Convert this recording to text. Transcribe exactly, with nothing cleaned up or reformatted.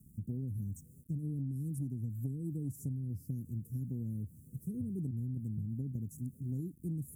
bowler hats, and it reminds me, there's a very, very similar shot in Cabaret. I can't remember the name of the number, but it's late in the